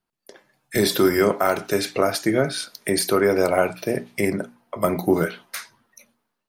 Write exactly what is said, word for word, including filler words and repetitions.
Estudió Artes Plásticas e Historia del Arte en Vancouver.